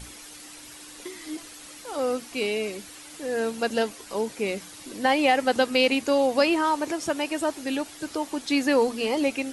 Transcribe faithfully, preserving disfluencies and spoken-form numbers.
Okay. अ, मतलब okay. नहीं यार, मतलब मेरी तो वही, हाँ मतलब समय के साथ विलुप्त तो कुछ चीजें हो गई हैं, लेकिन